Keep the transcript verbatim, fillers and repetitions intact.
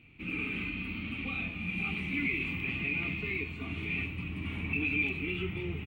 But I'm serious, man, and I'll tell you something, man. It was the most miserable